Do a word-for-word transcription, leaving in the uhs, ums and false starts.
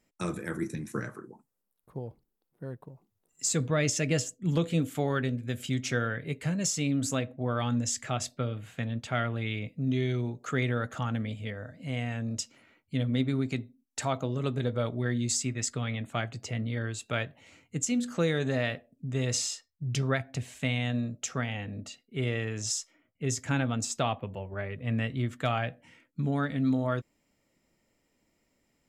of everything for everyone. Cool. Very cool. So Bryce, I guess looking forward into the future, it kind of seems like we're on this cusp of an entirely new creator economy here. And, you know, maybe we could talk a little bit about where you see this going in five to ten years, but it seems clear that this direct to fan trend is, is kind of unstoppable, right? And that you've got more and more